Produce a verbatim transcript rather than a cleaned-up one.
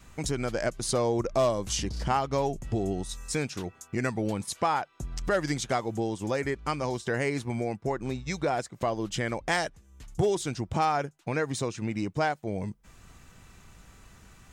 Welcome to another episode of Chicago Bulls Central, your number one spot for everything Chicago Bulls related. I'm the host, Derek Hayes, but more importantly, you guys can follow the channel at Bulls Central Pod on every social media platform.